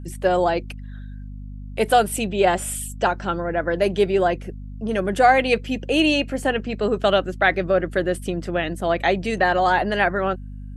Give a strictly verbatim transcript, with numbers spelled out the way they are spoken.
the like, it's on C B S dot com or whatever. They give you like, you know, majority of people, eighty-eight percent of people who filled out this bracket voted for this team to win. So like I do that a lot. And then everyone